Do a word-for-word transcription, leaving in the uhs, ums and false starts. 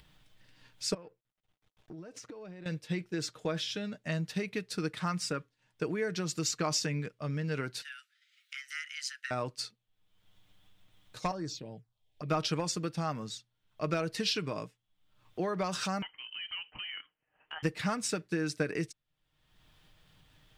So let's go ahead and take this question and take it to the concept that we are just discussing a minute or two, and that is about Klal Yisrael, about Shavuos B'Tammuz, about a Tisha B'Av, or about Hanukkah. The concept is that it's